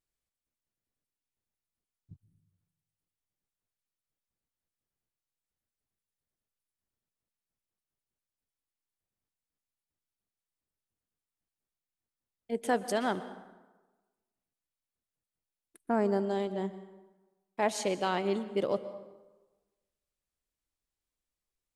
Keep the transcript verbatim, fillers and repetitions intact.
E tabii canım. Aynen öyle. Her şey dahil bir ot.